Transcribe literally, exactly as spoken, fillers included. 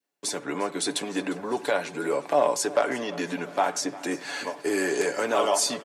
Simplement que c'est une idée de blocage de leur part. C'est pas une idée de ne pas accepter bon. un article.